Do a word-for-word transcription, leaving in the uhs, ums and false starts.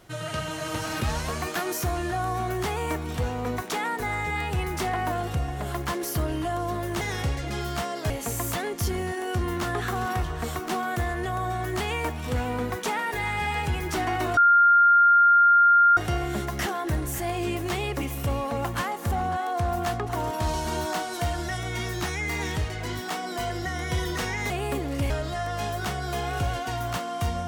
I'm so lonely, broken angel. I'm so lonely. Listen to my heart, one and only broken angel. Come and save me before I fall apart.